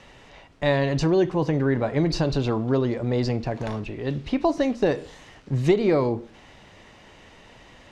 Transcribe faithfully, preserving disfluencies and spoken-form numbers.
And it's a really cool thing to read about. Image sensors are really amazing technology. It, people think that video